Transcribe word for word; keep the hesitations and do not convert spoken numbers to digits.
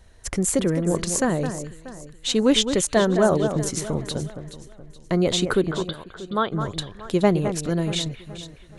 considering what to say. She wished to stand well with Missus Thornton, and yet she could not, might not, give any explanation.